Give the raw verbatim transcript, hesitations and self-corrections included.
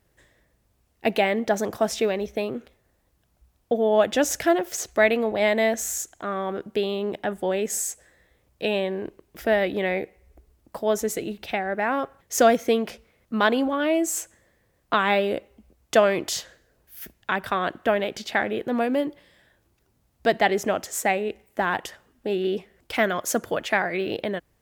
Again, doesn't cost you anything. Or just kind of spreading awareness, um, being a voice in for, you know, causes that you care about. So I think money-wise, I don't, I can't donate to charity at the moment, but that is not to say that we cannot support charity in a